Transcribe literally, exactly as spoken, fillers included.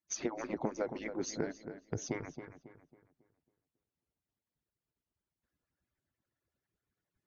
se une com os amigos, assim.